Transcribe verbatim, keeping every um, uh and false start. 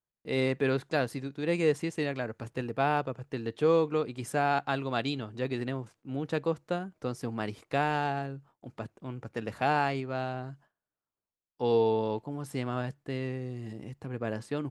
Eh, pero es claro, si tu- tuviera que decir sería claro, pastel de papa, pastel de choclo y quizá algo marino, ya que tenemos mucha costa, entonces un mariscal, un, pas- un pastel de jaiba, o ¿cómo se llamaba este, esta preparación?